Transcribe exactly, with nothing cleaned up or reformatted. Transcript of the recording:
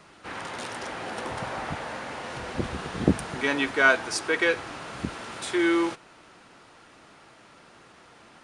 Again, you've got the spigot, two